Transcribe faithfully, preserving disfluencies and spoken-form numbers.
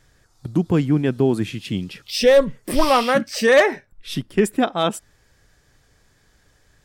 După iunie douăzeci și cinci. Ce? Pula mea, ce? Și chestia asta